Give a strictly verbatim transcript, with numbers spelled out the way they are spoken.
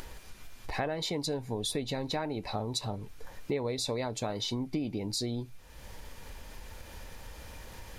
台南县政府遂将佳里糖厂列为首要转型地点之一。